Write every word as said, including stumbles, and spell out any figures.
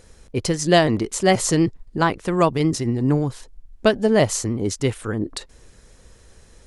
It has learned its lesson, like the robins in the north, but the lesson is different.